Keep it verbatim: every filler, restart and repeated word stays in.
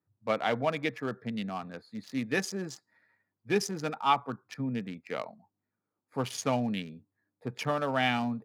but I want to get your opinion on this. You see, this is this is an opportunity, Joe, for Sony to turn around